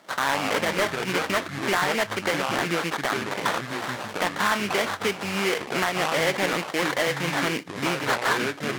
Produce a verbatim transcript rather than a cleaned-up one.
rein oder letztendlich noch kleiner Studenten am Jugendamtstag. Da kamen Gäste, die meine Eltern und Großeltern schon wieder kannten.